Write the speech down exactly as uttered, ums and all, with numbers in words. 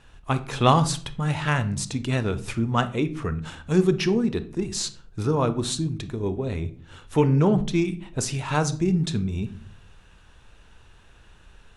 I clasped my hands together through my apron, overjoyed at this, though I was soon to go away, for naughty as he has been to me,